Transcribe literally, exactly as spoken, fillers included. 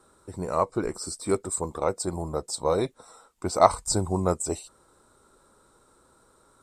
Neapel existierte von dreizehnhundertzwei bis achtzehnhundertsechzig.